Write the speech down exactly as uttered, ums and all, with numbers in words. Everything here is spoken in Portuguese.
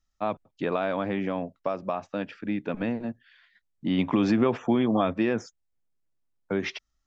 Ah, porque lá é uma região que faz bastante frio também, né? E inclusive eu fui uma vez, eu estive